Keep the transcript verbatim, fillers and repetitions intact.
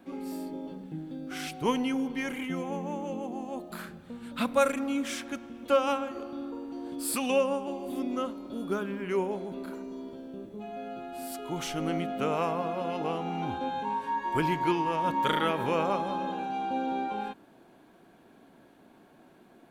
что не уберег, а парнишка таял, словно уголек. Скошена металлом полегла трава,